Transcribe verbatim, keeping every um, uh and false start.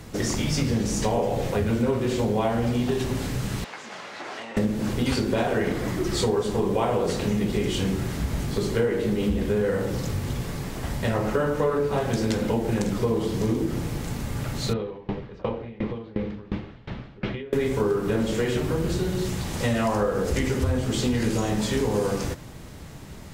It's easy to install. Like, there's no additional wiring needed. And we use a battery source for the wireless communication, so it's very convenient there. And our current prototype is in an open and closed loop. So it's opening and closing repeatedly for demonstration purposes. And our future plans for Senior Design two are